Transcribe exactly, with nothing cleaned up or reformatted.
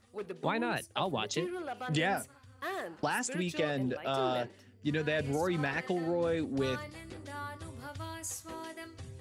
Why not? I'll watch it. Yeah. Last weekend, uh, you know, they had Rory McIlroy with